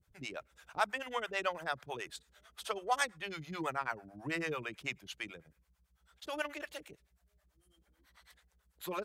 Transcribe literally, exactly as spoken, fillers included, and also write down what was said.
India. I've been where they don't have police. So why do you and I really keep the speed limit? So we don't get a ticket. So let's